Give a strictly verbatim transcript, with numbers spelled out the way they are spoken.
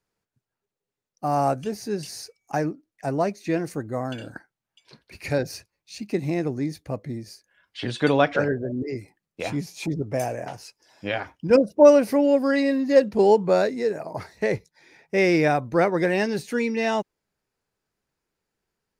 Uh, this is I I like Jennifer Garner because she can handle these puppies. She's good electric better than me. Yeah, she's she's a badass. Yeah. No spoilers for Wolverine and Deadpool, but you know, hey, hey, uh, Brett, we're gonna end the stream now.